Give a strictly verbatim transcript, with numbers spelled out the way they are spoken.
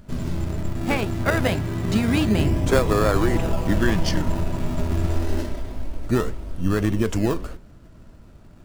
Hey, Irving, do you read me? Tell her I read her. He reads you. Good. You ready to get to work?